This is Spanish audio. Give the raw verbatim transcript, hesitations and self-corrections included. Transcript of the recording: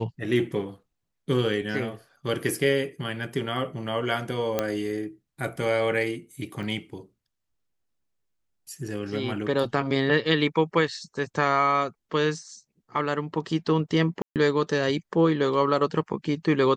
El hipo. Uy, no. Sí. Porque es que, imagínate uno, uno hablando ahí eh, a toda hora y, y con hipo. Si se vuelve Sí, pero maluco. también el, el hipo, pues, te está, puedes hablar un poquito un tiempo, y luego te da hipo, y luego hablar otro poquito, y luego